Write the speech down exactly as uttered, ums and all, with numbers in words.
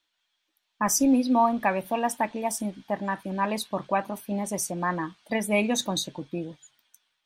Asimismo, encabezó las taquillas internacionales por cuatro fines de semana, tres de ellos consecutivos.